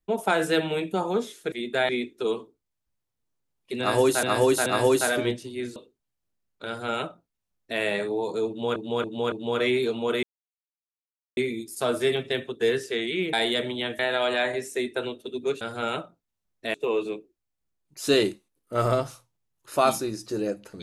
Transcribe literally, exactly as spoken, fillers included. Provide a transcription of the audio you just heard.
Como faz é muito arroz frito, frito, que não é Arroz, necessari- arroz, necessari- arroz necessariamente frito. risoto. Aham. É, eu, eu, mor- mor- mor- morei, eu morei sozinho um tempo desse aí, aí a minha vera olhar a receita no Tudo Gostoso. Aham. É gostoso. Sei. Aham. Faço E, isso direto também.